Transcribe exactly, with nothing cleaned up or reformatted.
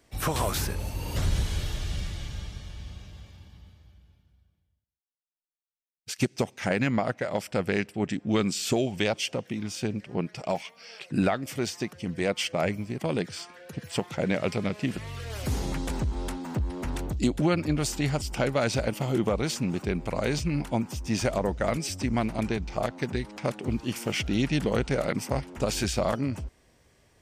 Voraussitzen. Es gibt doch keine Marke auf der Welt, wo die Uhren so wertstabil sind und auch langfristig im Wert steigen wie Rolex. Gibt es doch keine Alternative. Die Uhrenindustrie hat es teilweise einfach überrissen mit den Preisen und diese Arroganz, die man an den Tag gelegt hat. Und ich verstehe die Leute einfach, dass sie sagen,